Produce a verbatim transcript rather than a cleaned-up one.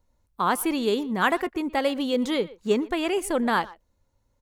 ஆசிரியை நாடகத்தின் தலைவி என்று என் பெயரை சொன்னார்.